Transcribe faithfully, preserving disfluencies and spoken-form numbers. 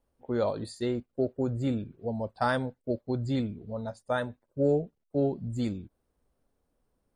You say crocodile. One more time, crocodile. One last time, crocodile.